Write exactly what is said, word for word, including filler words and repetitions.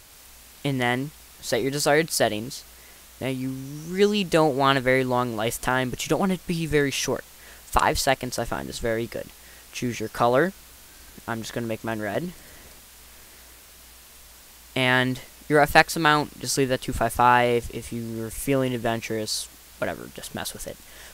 and then set your desired settings. Now you really don't want a very long lifetime, but you don't want it to be very short. Five seconds I find is very good. Choose your color. I'm just going to make mine red. And your F X amount, just leave that two fifty-five. If you're feeling adventurous, whatever, just mess with it.